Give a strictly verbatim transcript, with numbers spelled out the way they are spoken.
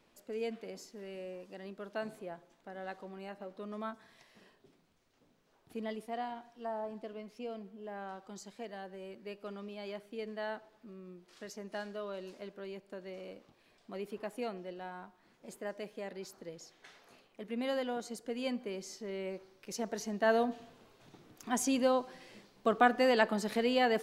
El expediente es de gran importancia para la comunidad autónoma. Finalizará la intervención la consejera de, de Economía y Hacienda mmm, presentando el, el proyecto de modificación de la estrategia R I S tres. El primero de los expedientes eh, que se ha presentado ha sido por parte de la Consejería de